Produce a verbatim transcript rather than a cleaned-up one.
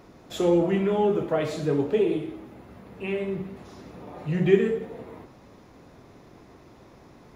So we know the prices that were paid, and you did it